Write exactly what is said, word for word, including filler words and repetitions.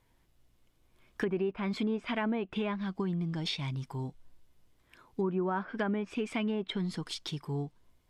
그들이 단순히 사람을 대항하고 있는 것이 아니고 오류와 흑암을 세상에 존속시키고